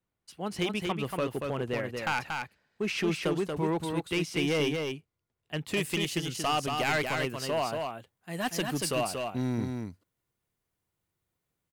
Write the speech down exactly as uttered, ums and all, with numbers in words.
So once he once becomes he a focal, focal point of their attack, attack with Schuster, with Brooks, with D C E, and two and finishers in Saab and Garrick on either side, hey, that's hey, a that's good a side. Good side. Mm.